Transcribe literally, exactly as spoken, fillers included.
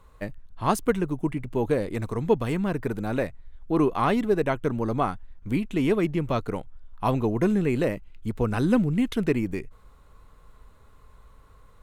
ஹாஸ்பிடலுக்கு கூட்டிட்டு போக எனக்கு ரொம்ப பயமா இருக்கறதுனால ஒரு ஆயுர்வேத டாக்டர் மூலமா வீட்லயே வைத்தியம் பாக்கறோம். அவங்க உடல்நிலையில இப்போ நல்ல முன்னேற்றம் தெரியுது.